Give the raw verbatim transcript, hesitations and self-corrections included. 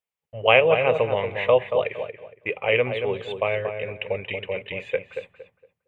While it has a long shelf life, the items will expire in twenty twenty-six.